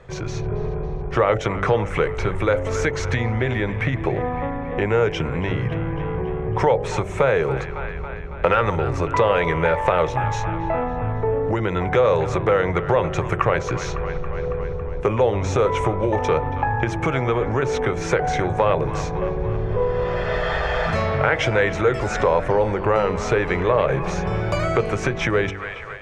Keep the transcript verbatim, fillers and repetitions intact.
Drought and conflict have left sixteen million people in urgent need. Crops have failed, and animals are dying in their thousands. Women and girls are bearing the brunt of the crisis. The long search for water is putting them at risk of sexual violence. ActionAid's local staff are on the ground saving lives, but the situation